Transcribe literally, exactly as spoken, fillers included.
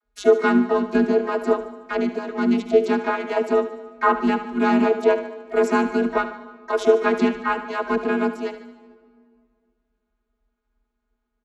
शोकांत बौद्ध धर्माचो आणि धर्मनिष्ठेच्या कायद्याचो आपल्या पुराय राज्यात प्रसार करपाक अशोकाचें आज्ञापत्र रचलें.